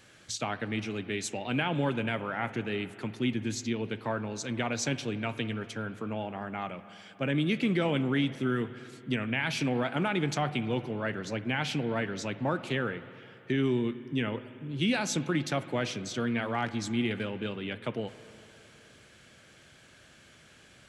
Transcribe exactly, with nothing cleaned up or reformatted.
stock of Major League Baseball. And now more than ever, after they've completed this deal with the Cardinals and got essentially nothing in return for Nolan Arenado. But I mean, you can go and read through, you know, national, I'm not even talking local writers, like national writers, like Mark Carey, who, you know, he asked some pretty tough questions during that Rockies media availability a couple